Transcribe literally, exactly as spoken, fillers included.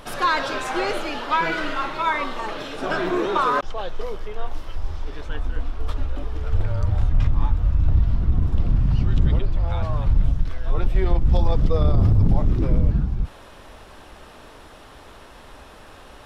Scotch, excuse me, pardon, pardon the, the coupon. Slide through, Tino. We just slide through. Uh, what if you pull up the, the, the